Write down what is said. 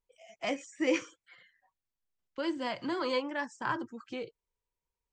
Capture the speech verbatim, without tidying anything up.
É ser. Pois é, não, e é engraçado porque